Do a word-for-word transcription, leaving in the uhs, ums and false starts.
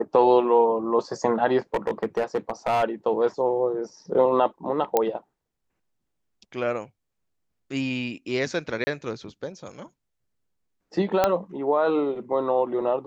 todos lo, los escenarios por lo que te hace pasar y todo eso es una, una joya. Claro. Y, y eso entraría dentro de suspenso, ¿no? Sí, claro. Igual, bueno, Leonardo